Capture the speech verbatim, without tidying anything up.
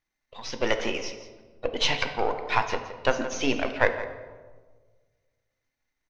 possibilities, but the checkerboard pattern doesn't seem appropriate.